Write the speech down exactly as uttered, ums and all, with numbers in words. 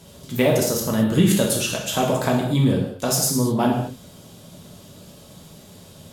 wert ist, dass man einen Brief dazu schreibt. Schreib auch keine E-Mail. Das ist immer so mein